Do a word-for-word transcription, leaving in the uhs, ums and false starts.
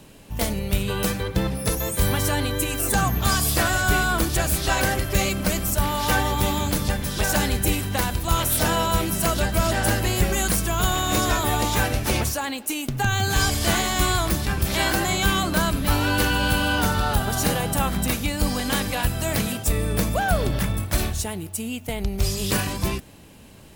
than me. My shiny teeth so awesome, just like your favorite song. My shiny teeth that blossom, so they're grown to be real strong. My shiny teeth, I love them, and they all love me. Or should I talk to you when I've got thirty-two? Woo! Shiny teeth and me.